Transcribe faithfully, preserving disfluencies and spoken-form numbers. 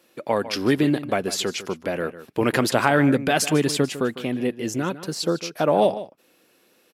are driven by the search for better. But when it comes to hiring, the best way to search for a candidate is not to search at all.